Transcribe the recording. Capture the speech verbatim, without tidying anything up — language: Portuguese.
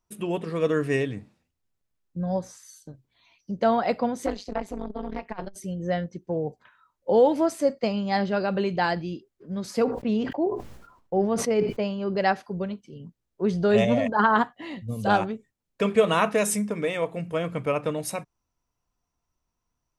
do outro jogador ver ele. Nossa. Então é como se eles estivessem mandando um recado assim, dizendo tipo, ou você tem a jogabilidade no seu pico, ou você tem o gráfico bonitinho. Os dois não É, dá, não dá. sabe? Campeonato é assim também, eu acompanho o campeonato, eu não sabia